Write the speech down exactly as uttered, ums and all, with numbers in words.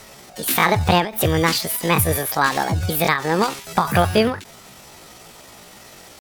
I sada prebacimo našu smesu za sladoled. Izravnamo, poklopimo